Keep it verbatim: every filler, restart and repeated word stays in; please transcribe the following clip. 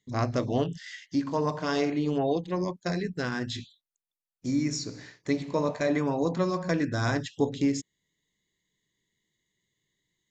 lá, tá bom? E colocar ele em uma outra localidade. Isso, tem que colocar ele em uma outra localidade, porque